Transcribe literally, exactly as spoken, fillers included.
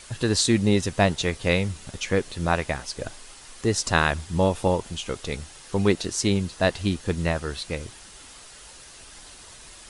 After the Sudanese adventure came a trip to Madagascar, this time more fort constructing, from which it seemed that he could never escape.